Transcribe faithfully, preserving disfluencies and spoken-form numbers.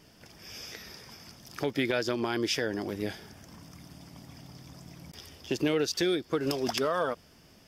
Hope you guys don't mind me sharing it with you. Just noticed too, he put an old jar up